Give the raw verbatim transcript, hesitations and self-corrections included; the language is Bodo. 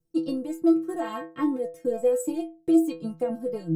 कि इनभेस्टमेन्टफोरा आंनो थोजासे पेसिभ इनकाम होदों।